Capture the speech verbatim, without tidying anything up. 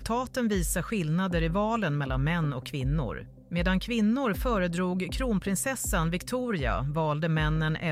Resultaten visar skillnader i valen mellan män och kvinnor. Medan kvinnor föredrog kronprinsessan Victoria valde männen